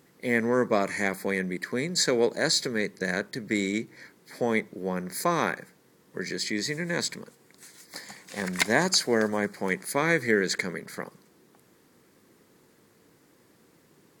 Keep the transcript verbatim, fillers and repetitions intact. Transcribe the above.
and we're about halfway in between, so we'll estimate that to be zero point one five. We're just using an estimate. And that's where my zero point five here is coming from.